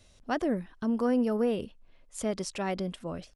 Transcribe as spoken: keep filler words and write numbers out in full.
"Mother, I'm going your way," said the strident voice.